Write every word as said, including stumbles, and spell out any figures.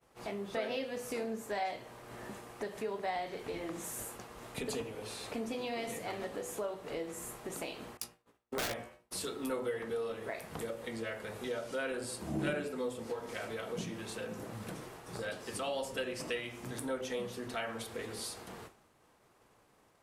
And Behave assumes that the fuel bed is continuous, the, continuous, yeah. and that the slope is the same. Right. So no variability. Right. Yep. Exactly. Yeah. That is that is the most important caveat. What she just said is that it's all steady state. There's no change through time or space.